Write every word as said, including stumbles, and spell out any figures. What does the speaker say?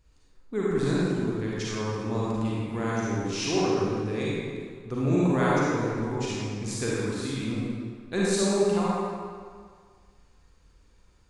We are presented with a picture of the month getting gradually shorter than the day, the moon gradually approaching instead of receding, and so on.